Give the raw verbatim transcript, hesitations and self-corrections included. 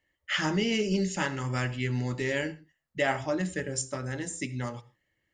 همه این فناوری مدرن در حال فرستادن سیگنال